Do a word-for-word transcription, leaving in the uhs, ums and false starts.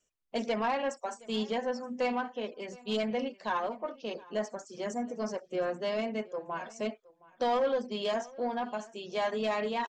El tema de las pastillas es un tema que es bien delicado porque las pastillas anticonceptivas deben de tomarse todos los días, una pastilla diaria